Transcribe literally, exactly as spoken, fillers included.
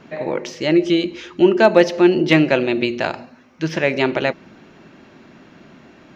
Quotes, यानी कि उनका बचपन जंगल में बीता। दूसरा एग्जाम्पल है